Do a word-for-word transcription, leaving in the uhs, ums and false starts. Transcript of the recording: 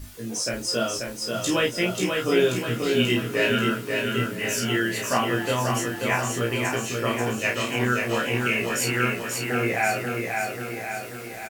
In the sense of, sense of do I think uh, you could have competed better than in this year's Cropper Dome? Yes, so I think it's going to struggle next year or in this year. We have